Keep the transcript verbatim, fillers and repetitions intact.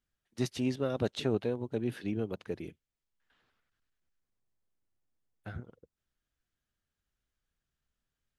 जिस चीज में आप अच्छे होते हैं वो कभी फ्री में मत करिए। हाँ,